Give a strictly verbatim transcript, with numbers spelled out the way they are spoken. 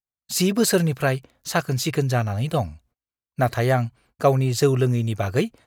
जि बोसोरनिफ्राय साखोन-सिखोन जानानै दं, नाथाय आं गावनि जौ लोङैनि बागै